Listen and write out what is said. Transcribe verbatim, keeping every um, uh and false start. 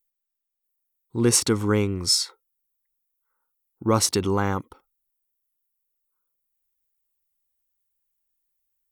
List of rings. Rusted lamp.